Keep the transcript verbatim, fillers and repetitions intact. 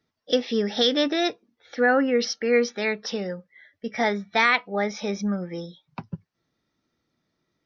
If you hated it, throw your spears there too, because that was his movie.